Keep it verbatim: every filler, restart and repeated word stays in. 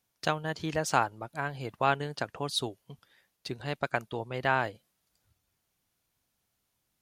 เจ้าหน้าที่และศาลมักอ้างเหตุว่าเนื่องจากโทษสูงจึงให้ประกันตัวไม่ได้